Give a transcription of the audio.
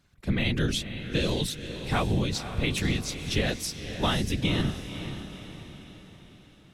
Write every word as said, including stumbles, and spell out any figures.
Commanders, Bills, Cowboys, Patriots, Jets, Lions again.